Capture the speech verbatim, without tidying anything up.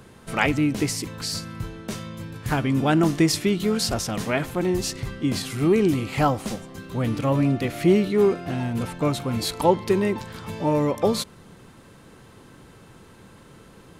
Friday the sixth. Having one of these figures as a reference is really helpful when drawing the figure and of course when sculpting it, or also